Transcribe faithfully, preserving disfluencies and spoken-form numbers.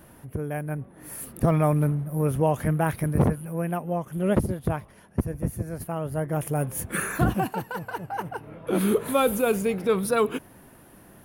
until then, and turned around and was walking back, and they said, "Why not walking the rest of the track?" I said, "This is as far as I got, lads." Fantastic stuff. So